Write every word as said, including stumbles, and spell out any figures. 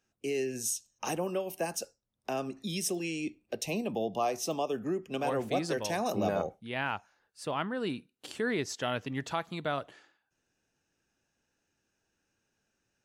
is, I don't know if that's um, easily attainable by some other group, no matter what their talent level. No. Yeah. So I'm really curious, Jonathan, you're talking about